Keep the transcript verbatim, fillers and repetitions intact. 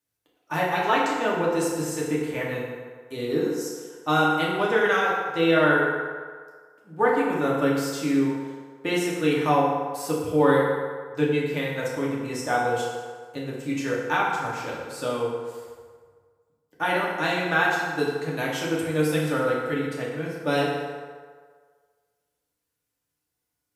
I, I'd like to know what this specific candidate is, um, and whether or not they are working with Netflix to basically help support the new canon that's going to be established in the future Avatar show. So I don't. I imagine the connection between those things are like pretty tenuous, but